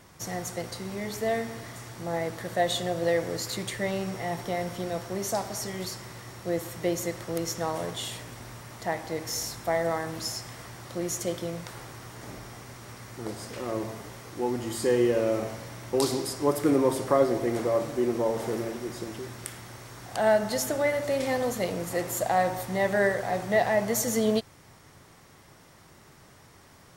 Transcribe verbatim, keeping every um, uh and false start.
I spent two years there. My profession over there was to train Afghan female police officers with basic police knowledge, tactics, firearms, police taking. Nice. Uh, what would you say, uh, what was, what's been the most surprising thing about being involved with American Center? Uh, just the way that they handle things. It's, I've never, I've ne I, this is a unique